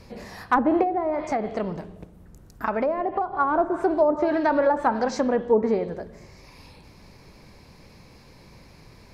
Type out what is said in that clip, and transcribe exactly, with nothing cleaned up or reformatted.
അതിൻ്റേതായ ചരിത്രമുണ്ട്. അവിടെയാണ് ഇപ്പോൾ ആർ എസ് എസും പോർച്ചുഗലും തമ്മിലുള്ള സംഘർഷം റിപ്പോർട്ട് ചെയ്തത്.